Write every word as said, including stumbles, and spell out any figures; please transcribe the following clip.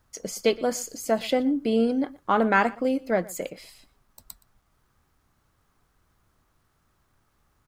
a stateless session being automatically thread safe.